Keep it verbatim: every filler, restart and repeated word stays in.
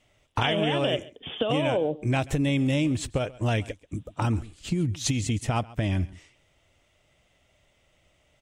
I, I really, have it. So, you know, not to name names, but like I'm a huge Z Z Top fan.